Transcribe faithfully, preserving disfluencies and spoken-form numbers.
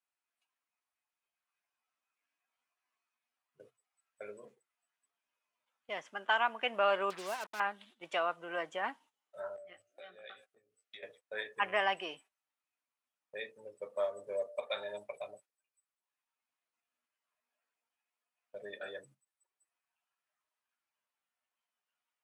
Halo? Ya, sementara mungkin baru dua, apa dijawab dulu aja? Uh, ya, saya itu, ya, saya itu, ada lagi? Saya mencoba menjawab pertanyaan yang pertama dari ayam.